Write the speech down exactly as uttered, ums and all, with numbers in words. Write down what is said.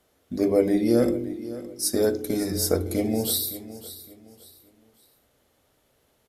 de Valeria sea que saquemos